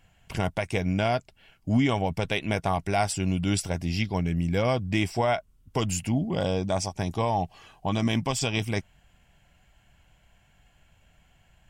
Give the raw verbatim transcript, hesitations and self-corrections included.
pris un paquet de notes. Oui, on va peut-être mettre en place une ou deux stratégies qu'on a mis là. Des fois, pas du tout. Euh, dans certains cas, on n'a même pas ce réflexe.